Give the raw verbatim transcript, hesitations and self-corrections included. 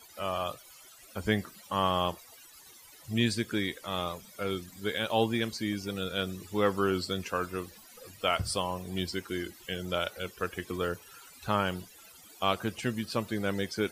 uh, I think uh, musically, uh, uh, the, all the M Cs and, and whoever is in charge of that song musically in that particular time uh, contribute something that makes it